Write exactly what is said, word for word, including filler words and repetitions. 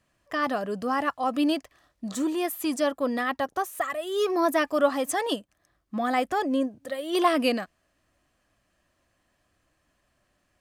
कलाकारहरूद्वारा अभिनीत जुलियस सिजरको नाटक त साह्रै मजाको रहेछ नि। मलाई त निद्रै लागेन।